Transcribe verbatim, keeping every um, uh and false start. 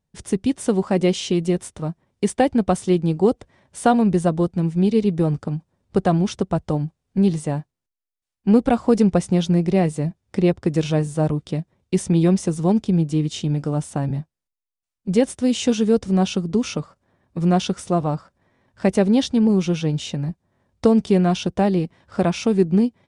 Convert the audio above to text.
вцепиться в уходящее детство и стать на последний год самым беззаботным в мире ребенком, потому что потом нельзя. Мы проходим по снежной грязи, крепко держась за руки, и смеемся звонкими девичьими голосами. Детство еще живет в наших душах, в наших словах, хотя внешне мы уже женщины. Тонкие наши талии хорошо видны